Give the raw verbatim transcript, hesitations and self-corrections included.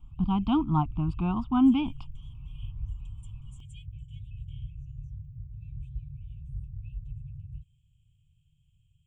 but I don't like those girls one bit.